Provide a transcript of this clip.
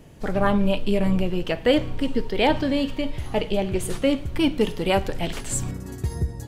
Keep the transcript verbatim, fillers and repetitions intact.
Programinė įranga veikia taip, kaip ji turėtų veikti, ar elgiasi taip, kaip ir turėtų elgtis.